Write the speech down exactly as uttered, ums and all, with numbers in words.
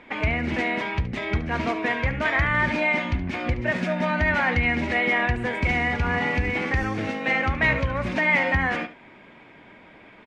Gente, nunca ando ofendiendo a nadie, y presumo de valiente, y a veces que no hay dinero, pero me gusta el